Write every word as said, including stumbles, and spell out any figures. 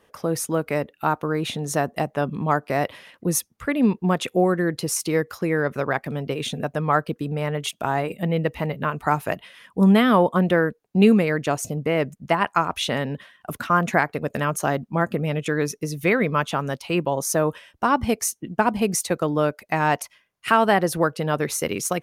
close look at operations at, at the market, was pretty much ordered to steer clear of the recommendation that the market be managed by an independent nonprofit. Well, now under new Mayor Justin Bibb, that option of contracting with an outside market manager is, is very much on the table. So Bob Hicks, Bob Higgs took a look at how that has worked in other cities. Like